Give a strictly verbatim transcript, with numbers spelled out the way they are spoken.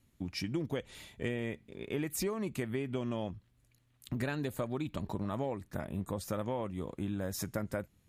Dunque, eh, elezioni che vedono grande favorito ancora una volta in Costa d'Avorio il settantatré